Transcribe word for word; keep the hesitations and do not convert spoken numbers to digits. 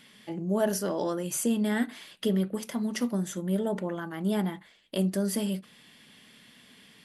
almuerzo o de cena que me cuesta mucho consumirlo por la mañana. Entonces